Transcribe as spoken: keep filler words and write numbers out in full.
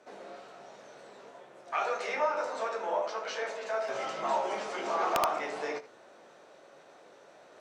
Also ein Thema, das uns heute Morgen schon beschäftigt hat, das sieht man auch nicht fünf Jahre angeht.